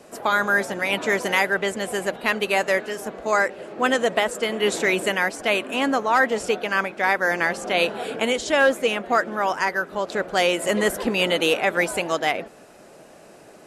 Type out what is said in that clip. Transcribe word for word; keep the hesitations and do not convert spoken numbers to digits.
Farmers and ranchers and agribusinesses have come together to support one of the best industries in our state and the largest economic driver in our state. And it shows the important role agriculture plays in this community every single day.